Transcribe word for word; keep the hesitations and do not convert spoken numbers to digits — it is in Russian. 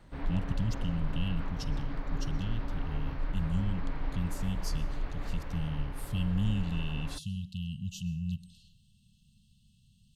Вот потому что реально куча дат, куча дат, э, имен, концепций, каких-то фамилий, и все это очень